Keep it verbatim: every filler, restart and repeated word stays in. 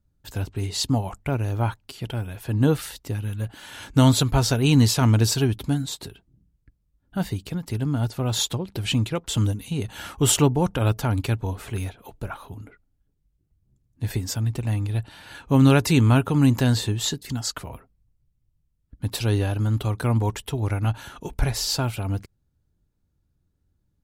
efter att bli smartare, vackrare, förnuftigare eller någon som passar in i samhällets rutmönster. Han fick henne till och med att vara stolt över sin kropp som den är och slå bort alla tankar på fler operationer. Nu finns han inte längre och om några timmar kommer inte ens huset finnas kvar. Med tröjärmen torkar de bort tårarna och pressar fram ett